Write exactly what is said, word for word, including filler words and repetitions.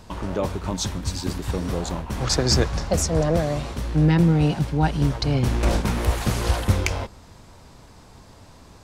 And darker consequences as the film goes on. What is it? It's a memory. Memory of what you did.